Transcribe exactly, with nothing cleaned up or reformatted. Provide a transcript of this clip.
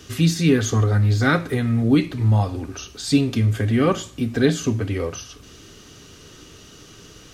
L'edifici és organitzat en vuit mòduls, cinc inferiors i tres superiors.